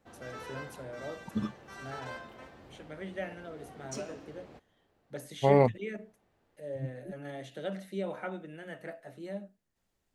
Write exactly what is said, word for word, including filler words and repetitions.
سيارات سيارات اسمها، مش مفيش داعي ان انا اقول اسمها بقى وكده، بس الشركه مم. ديت آه، انا اشتغلت فيها وحابب ان انا اترقى فيها.